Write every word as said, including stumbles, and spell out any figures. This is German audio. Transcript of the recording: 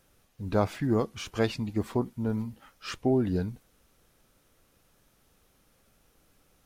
Dafür sprechen die gefundenen Spolien.